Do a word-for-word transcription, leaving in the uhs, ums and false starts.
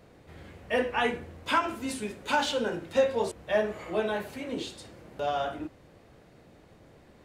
And I pumped this with passion and purpose. And when I finished, the